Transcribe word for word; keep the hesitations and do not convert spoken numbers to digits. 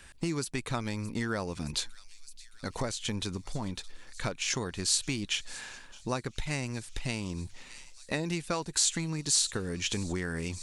He was becoming irrelevant. A question to the point cut short his speech, like a pang of pain, and he felt extremely discouraged and weary.